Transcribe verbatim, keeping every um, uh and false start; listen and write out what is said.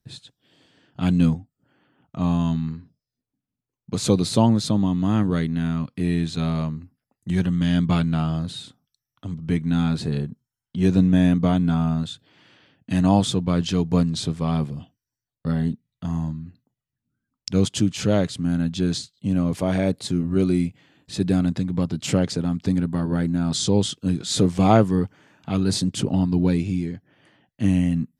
I knew. Um, but so the song that's on my mind right now is um, You're the Man by Nas. I'm a big Nas head. You're the Man by Nas. And also by Joe Budden, Survivor, right? Um, those two tracks, man, I just, you know, if I had to really sit down and think about the tracks that I'm thinking about right now, Soul, uh, Survivor, I listened to on the way here. And